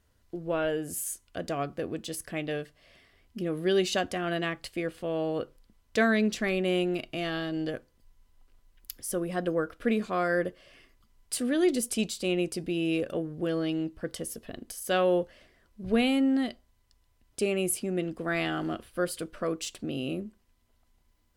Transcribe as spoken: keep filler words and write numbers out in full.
was a dog that would just kind of, you know, really shut down and act fearful during training. And so we had to work pretty hard to really just teach Danny to be a willing participant. So when Danny's human Graham first approached me,